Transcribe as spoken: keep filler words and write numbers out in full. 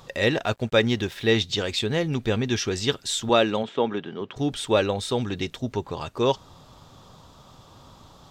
Elle, accompagnée de flèches directionnelles, nous permet de choisir soit l'ensemble de nos troupes, soit l'ensemble des troupes au corps à corps.